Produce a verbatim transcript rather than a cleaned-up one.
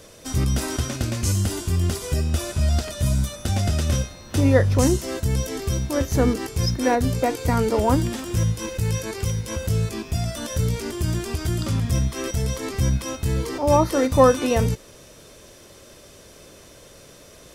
New York Twins with some Skadad back down to one. I'll also record the um,